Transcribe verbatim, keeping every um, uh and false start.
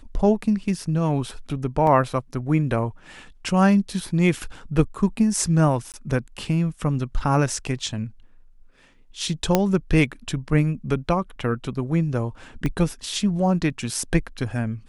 poking his nose through the bars of the window, trying to sniff the cooking smells that came from the palace kitchen. She told the pig to bring the doctor to the window because she wanted to speak to him.